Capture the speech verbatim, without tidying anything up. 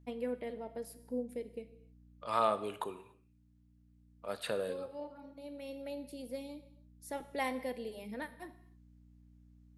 आएंगे होटल वापस घूम फिर के। हाँ बिल्कुल, अच्छा रहेगा। तो हमने मेन मेन चीजें सब प्लान कर लिए हैं, है ना।